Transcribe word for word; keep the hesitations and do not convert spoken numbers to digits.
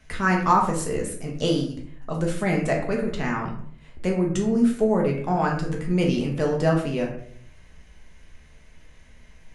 kind offices and aid of the Friends at Quakertown, they were duly forwarded on to the committee in Philadelphia.